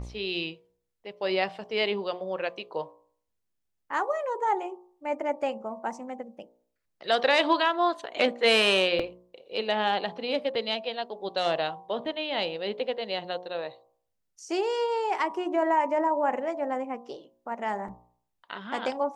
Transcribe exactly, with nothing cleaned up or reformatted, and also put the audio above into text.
Si te podías fastidiar y jugamos un ratico. Ah, bueno, dale. Me entretengo. Así me entretengo. La otra vez jugamos este, en la- las trivias que tenía aquí en la computadora. ¿Vos tenías ahí? Me dijiste que tenías la otra vez. Sí, aquí yo la, yo la guardé, yo la dejé aquí, guardada. La Ajá. tengo